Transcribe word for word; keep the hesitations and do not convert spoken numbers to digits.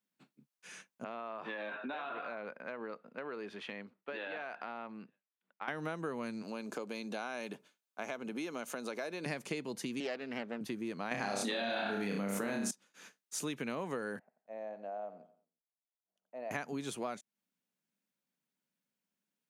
Uh, yeah, no, that, that, really, that really is a shame. But yeah, yeah um, I remember when, when Cobain died, I happened to be at my friend's. Like, I didn't have cable T V. I didn't have M T V at my house. Yeah. Maybe at my friend's sleeping over. And, um, and it ha- we just watched